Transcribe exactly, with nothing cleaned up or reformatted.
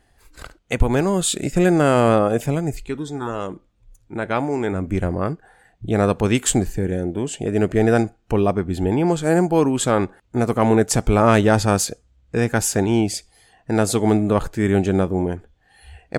Επομένως, ήθελε να, ήθελαν οι θκυο τους να, να κάνουν έναν πείραμα για να το αποδείξουν τη θεωρία τους, για την οποία ήταν πολλά πεπισμένοι, όμως δεν μπορούσαν να το κάνουν έτσι απλά. Γεια σας, δέκα ασθενείς, να ζωκούμε το βακτήριο και να δούμε.